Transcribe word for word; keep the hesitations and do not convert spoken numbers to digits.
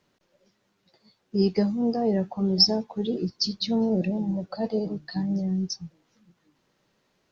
Iyi gahunda irakomeza kuri iki Cyumweru mu karere ka Nyanza